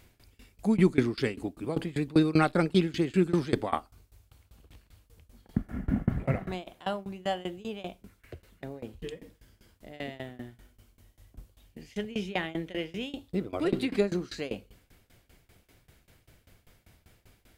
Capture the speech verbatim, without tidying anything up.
Cuyo que lo sei, cucchi volte se dovevano andare tranquilli, se su che lo sei qua. Allora. Me ha oblidato di dire, eh, se diceva entre sì, tutti che lo sei.